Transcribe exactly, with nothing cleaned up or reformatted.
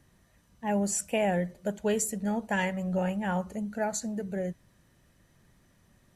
I was scared, but wasted no time in going out and crossing the bridge.